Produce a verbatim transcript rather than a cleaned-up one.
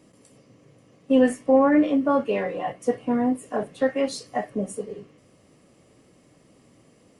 He was born in Bulgaria to parents of Turkish ethnicity.